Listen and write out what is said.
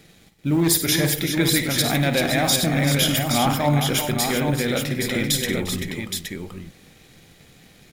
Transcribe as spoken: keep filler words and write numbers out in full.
Lewis beschäftigte sich als einer der ersten im englischen Sprachraum mit der speziellen Relativitätstheorie.